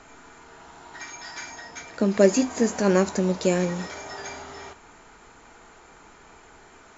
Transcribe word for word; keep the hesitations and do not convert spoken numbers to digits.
композиция страна в том океане